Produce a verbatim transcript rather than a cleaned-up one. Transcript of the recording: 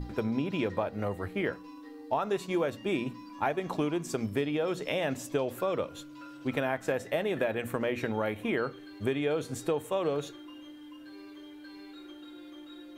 the media button over here. On this U S B, I've included some videos and still photos. We can access any of that information right here, videos and still photos.